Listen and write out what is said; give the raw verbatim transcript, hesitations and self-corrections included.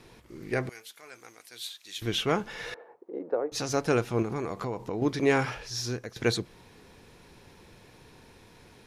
Ja byłem w szkole, mama też gdzieś wyszła i do ojca zatelefonowano około południa z ekspresu